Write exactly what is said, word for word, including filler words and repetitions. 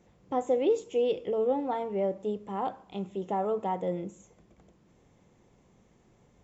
Pasir Ris Street Lorong One Realty Park and Figaro Gardens